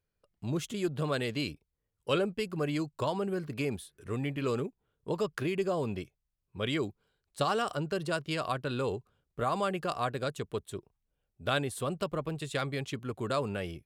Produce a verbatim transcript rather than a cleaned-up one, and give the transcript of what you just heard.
ముష్టి యుద్ధం అనేది ఒలింపిక్ మరియు కామన్వెల్త్ గేమ్స్ రెండింటిలోనూ ఒక క్రీడగా ఉంది మరియు చాలా అంతర్జాతీయ ఆటల్లో ప్రామాణిక ఆటగా చెప్పొచ్చు, దాని స్వంత ప్రపంచ ఛాంపియన్షిప్లు కూడా ఉన్నాయి.